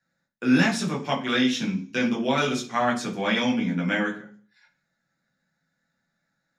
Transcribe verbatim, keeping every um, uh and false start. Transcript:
less of a population than the wildest parts of Wyoming in America.